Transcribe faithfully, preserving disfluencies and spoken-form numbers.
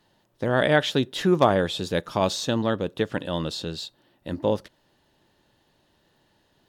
There are actually two viruses that cause similar but different illnesses, and both